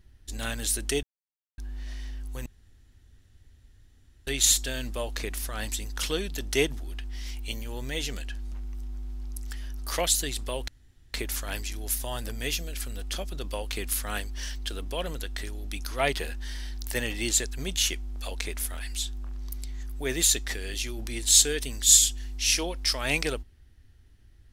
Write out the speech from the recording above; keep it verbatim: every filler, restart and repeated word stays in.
known as the dead. When these stern bulkhead frames, include the deadwood in your measurement. Across these bulkhead frames you will find the measurement from the top of the bulkhead frame to the bottom of the keel will be greater than it is at the midship bulkhead frames. Where this occurs, you will be inserting short triangular